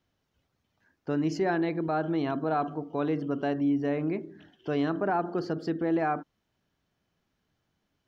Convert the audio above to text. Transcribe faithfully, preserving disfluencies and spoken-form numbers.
तो नीचे आने के बाद में यहाँ पर आपको कॉलेज बता दिए जाएंगे। तो यहाँ पर आपको सबसे पहले आप